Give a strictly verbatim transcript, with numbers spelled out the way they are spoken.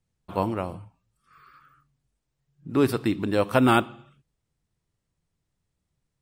ของเราด้วยสติปัญญาขนาด